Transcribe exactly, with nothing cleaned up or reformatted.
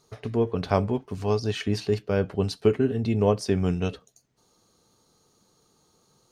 Magdeburg und Hamburg, bevor sie schließlich bei Brunsbüttel in die Nordsee mündet.